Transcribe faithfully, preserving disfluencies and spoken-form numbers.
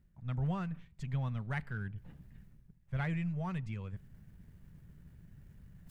Number one, to go on the record that I didn't want to deal with it.